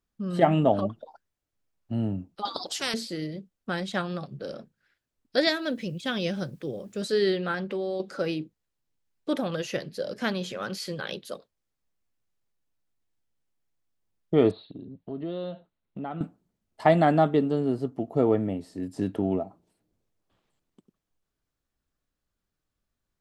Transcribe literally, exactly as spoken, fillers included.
香嗯，好，浓。嗯，哦，确实蛮香浓的，而且他们品相也很多，就是蛮多可以不同的选择，看你喜欢吃哪一种。确实，我觉得南台南那边真的是不愧为美食之都啦。